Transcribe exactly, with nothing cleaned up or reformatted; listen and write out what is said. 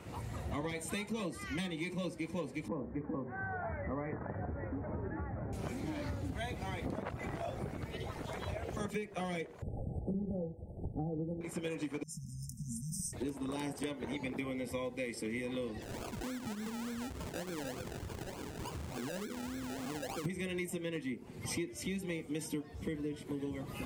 All right, stay close. Manny, get close, get close, get close, get close. All right. Greg, all right. Perfect, all right. All right, we're gonna need some energy for this. This is the last jump, and he's been doing this all day, so he a little. He's gonna need some energy. Excuse me, Mister Privilege, move over.